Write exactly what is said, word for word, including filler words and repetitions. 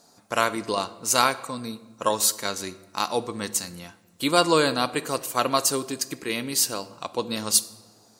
pravidlá, zákony, rozkazy a obmedzenia. Kývadlo je napríklad farmaceutický priemysel a pod neho